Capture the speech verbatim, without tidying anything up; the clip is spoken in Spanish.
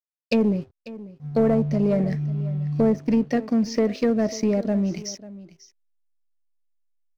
L. Hora italiana. Coescrita con Sergio García Ramírez.